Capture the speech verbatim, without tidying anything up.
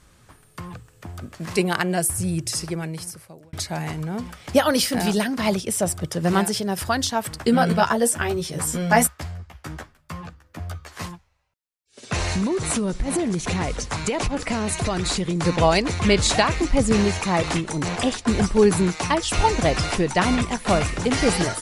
Dinge anders sieht, jemanden nicht zu verurteilen. Ne? Ja, und ich finde, ja. wie langweilig ist das bitte, wenn man ja. sich in der Freundschaft immer mhm. über alles einig ist. Mhm. Weißt Mut zur Persönlichkeit. Der Podcast von Shirin De Bruyne mit starken Persönlichkeiten und echten Impulsen als Sprungbrett für deinen Erfolg im Business.